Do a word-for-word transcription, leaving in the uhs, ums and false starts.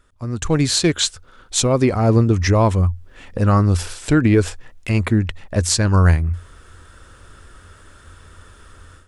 On the twenty-sixth, saw the island of Java, and on the thirtieth anchored at Samarang.